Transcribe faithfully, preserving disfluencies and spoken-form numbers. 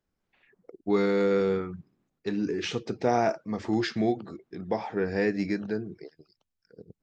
والشط بتاعها ما فيهوش موج، البحر هادي جدا.